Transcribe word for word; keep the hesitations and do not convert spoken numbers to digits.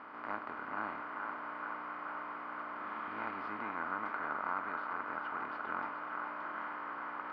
After the night. Yeah, he's eating a hermit crab. Obviously, that's what he's doing.